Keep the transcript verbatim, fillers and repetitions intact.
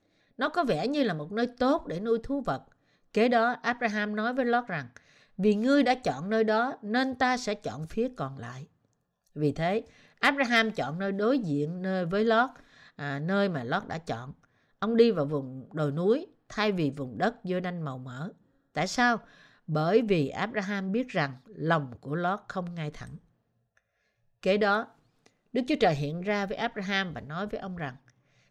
Nó có vẻ như là một nơi tốt để nuôi thú vật. Kế đó, Abraham nói với Lót rằng, vì ngươi đã chọn nơi đó nên ta sẽ chọn phía còn lại. Vì thế, Abraham chọn nơi đối diện nơi với Lót, à, nơi mà Lót đã chọn. Ông đi vào vùng đồi núi thay vì vùng đất Giô-đanh màu mỡ. Tại sao? Bởi vì Abraham biết rằng lòng của Lót không ngay thẳng. Kế đó, Đức Chúa Trời hiện ra với Abraham và nói với ông rằng,